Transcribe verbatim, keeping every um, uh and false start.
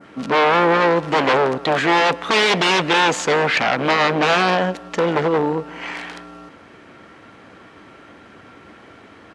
Bord de l'eau, toujours près des vaisseaux, charmant matelot.